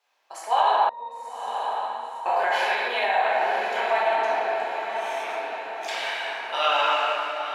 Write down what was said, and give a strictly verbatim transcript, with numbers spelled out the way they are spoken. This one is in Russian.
Посла — украшение митрополита.